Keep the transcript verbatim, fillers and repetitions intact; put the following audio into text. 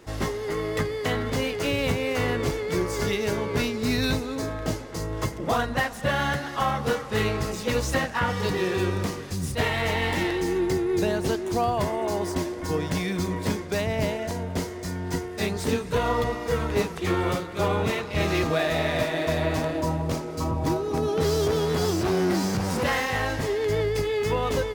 In the end, you'll still be you, one that's done all the things you set out to do. Stand, there's a cross for you to bear, things to go through if you're going anywhere.